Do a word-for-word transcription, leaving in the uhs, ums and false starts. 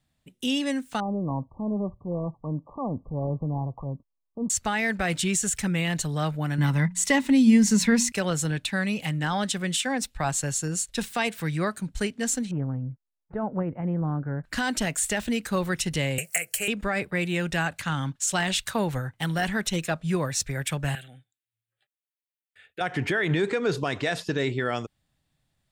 even finding alternative care when current care is inadequate. Inspired by Jesus' command to love one another, Stephanie uses her skill as an attorney and knowledge of insurance processes to fight for your completeness and healing. Don't wait any longer. Contact Stephanie Cover today at k bright radio dot com slash cover and let her take up your spiritual battle. Doctor Jerry Newcomb is my guest today here on the